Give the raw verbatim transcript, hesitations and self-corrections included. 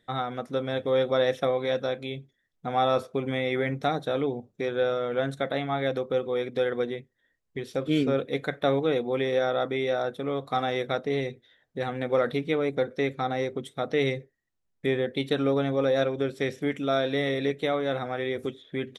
हाँ मतलब मेरे को एक बार ऐसा हो गया था कि हमारा स्कूल में इवेंट था चालू। फिर लंच का टाइम आ गया दोपहर को एक डेढ़ बजे। फिर सब हम्म। सर इकट्ठा हो गए, बोले यार अभी यार चलो खाना ये खाते हैं। फिर हमने बोला ठीक है भाई करते हैं खाना ये कुछ खाते हैं। फिर टीचर लोगों ने बोला यार उधर से स्वीट ला ले लेके आओ यार हमारे लिए कुछ स्वीट